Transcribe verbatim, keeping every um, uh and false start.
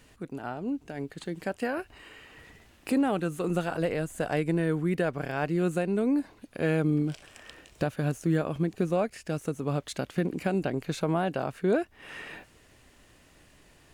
Guten Abend, danke schön, Katja. Genau, das ist unsere allererste eigene WeDub-Radiosendung. Ähm, dafür hast du ja auch mitgesorgt, dass das überhaupt stattfinden kann. Danke schon mal dafür.